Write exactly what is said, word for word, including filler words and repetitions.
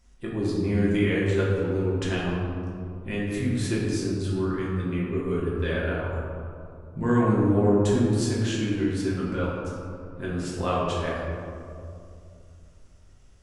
It was near the edge of the little town, and few citizens were in the neighborhood at that hour. Merlin wore two six-shooters in a belt and a slouch hat.